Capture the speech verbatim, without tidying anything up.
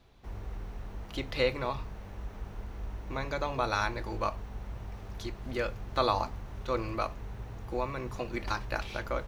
กิฟเทคเนาะมันก็ต้องบาลานซ์เนี่ยกูแบบกิฟเยอะตลอดจนแบบกูว่ามันคงอึดอัดอะแล้วก็